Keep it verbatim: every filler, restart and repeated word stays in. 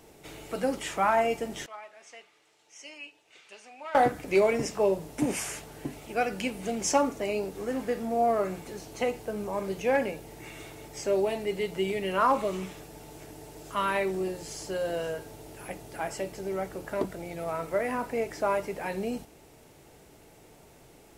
But they'll try it and try it. I said, see, it doesn't work. The audience go, poof. You got to give them something, a little bit more, and just take them on the journey. So when they did the Union album, I was, uh, I, I said to the record company, you know, I'm very happy, excited. I need